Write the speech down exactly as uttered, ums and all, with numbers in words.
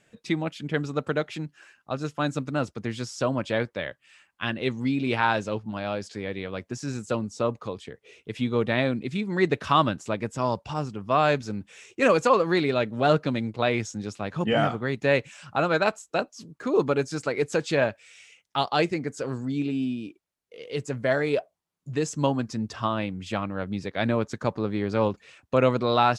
too much in terms of the production, I'll just find something else. But there's just so much out there. And it really has opened my eyes to the idea of like, this is its own subculture. If you go down, if you even read the comments, like it's all positive vibes and, you know, it's all a really like welcoming place and just like, hope yeah. you have a great day. And I'm like, that's, that's cool. But it's just like, it's such a, I think it's a really, it's a very, this moment in time genre of music. I know it's a couple of years old, but over the last